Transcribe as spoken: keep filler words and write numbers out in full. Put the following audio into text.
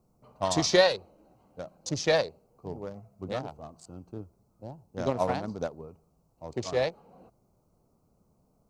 Touche. Yeah. Touche. Cool. Anyway, we're going yeah. to France soon, too. Yeah. yeah. You're going to I'll France? remember that word. Touche.